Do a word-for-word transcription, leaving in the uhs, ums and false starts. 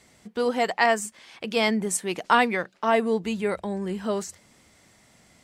Bluehead as again this week. I'm your I will be your only host.